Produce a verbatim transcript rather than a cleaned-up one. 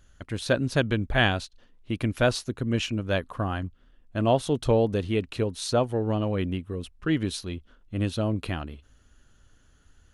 After sentence had been passed, he confessed the commission of that crime and also told that he had killed several runaway Negroes previously in his own county.